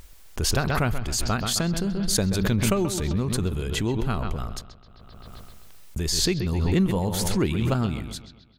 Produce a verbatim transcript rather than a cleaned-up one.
The StatCraft Dispatch Center sends a control signal to the virtual power plant. This signal involves three values: